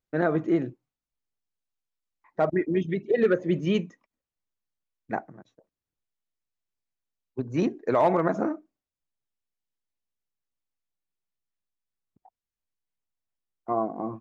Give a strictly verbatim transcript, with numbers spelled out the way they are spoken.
منها بتقل. طب م مش بتقل بس بتزيد؟ لأ مش بتزيد؟ العُمر مثلًا؟ آه، آه.